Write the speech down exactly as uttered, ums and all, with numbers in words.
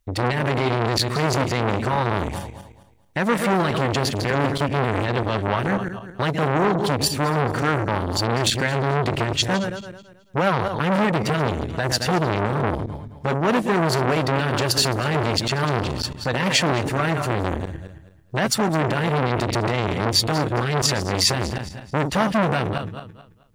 into navigating this crazy thing we call life. Ever feel like you're just barely keeping your head above water? Like the world keeps throwing curveballs and you're scrambling to catch them? Well, I'm here to tell you, that's totally normal. But what if there was a way to not just survive these challenges, but actually thrive through them? That's what we're diving into today in Stoic Mindset Reset. We're talking about